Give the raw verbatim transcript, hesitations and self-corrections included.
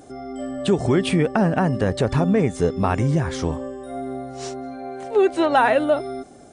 就回去暗暗地叫他妹子玛利亚说：“夫子来了，